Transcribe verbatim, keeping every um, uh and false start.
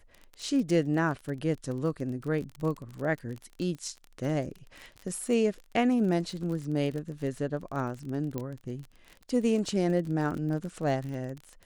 She did not forget to look in the Great Book of Records each day to see if any mention was made of the visit of Ozma and Dorothy to the Enchanted Mountain of the Flatheads